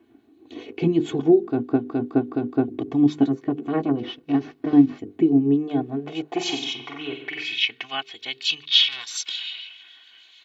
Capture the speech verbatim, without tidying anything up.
Конец урока, как, как, как, как, как, потому что разговариваешь, и останься ты у меня на две тысячи двадцать один час.